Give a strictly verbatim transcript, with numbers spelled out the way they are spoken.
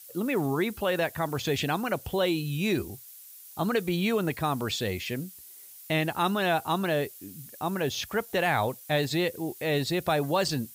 let me replay that conversation. I'm going to play you. I'm going to be you in the conversation, and I'm going to I'm going to I'm going to script it out as it as if I wasn't